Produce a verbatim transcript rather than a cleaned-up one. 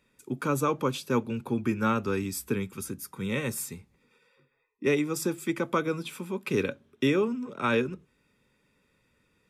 O casal pode ter algum combinado aí estranho que você desconhece. E aí você fica pagando de fofoqueira. Eu... Ah, eu